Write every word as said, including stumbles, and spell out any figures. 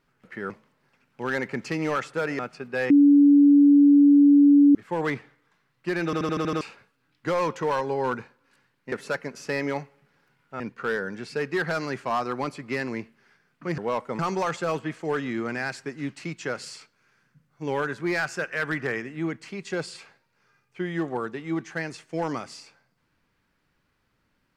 Here. We're going to continue our study uh, today. Before we get into the go to our Lord in Second Samuel uh, in prayer and just say, Dear Heavenly Father, once again we, we welcome, humble ourselves before you and ask that you teach us, Lord, as we ask that every day, that you would teach us through your word, that you would transform us